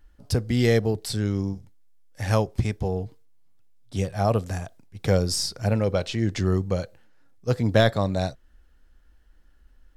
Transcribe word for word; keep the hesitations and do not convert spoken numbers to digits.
to be able to help people get out of that. Because I don't know about you, Drew, but looking back on that,